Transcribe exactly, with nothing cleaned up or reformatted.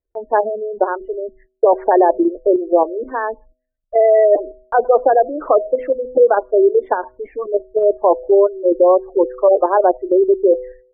ممتحنین و همچنین داوطلبی الزامی هست. از داوطلبی خواسته شده که وسایل شخصیشون مثل پاکن، مداد، خودکار و هر وسیله‌ای که